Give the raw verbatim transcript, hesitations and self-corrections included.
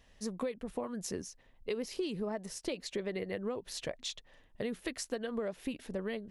of great performances. It was he who had the stakes driven in and ropes stretched, and who fixed the number of feet for the ring.